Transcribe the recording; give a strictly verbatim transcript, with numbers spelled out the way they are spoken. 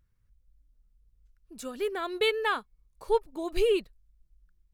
জলে নামবেন না। খুব গভীর।